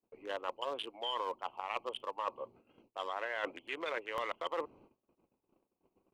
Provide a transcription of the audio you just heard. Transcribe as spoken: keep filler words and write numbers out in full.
η αναπόδοση μόνο καθαρά των στρωμάτων, τα βαρέα αντικείμενα και όλα αυτά πρέπει